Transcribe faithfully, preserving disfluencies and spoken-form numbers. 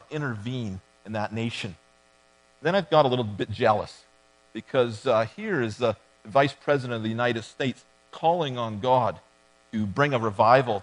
intervene in that nation. Then I got a little bit jealous because uh, here is the Vice President of the United States calling on God to bring a revival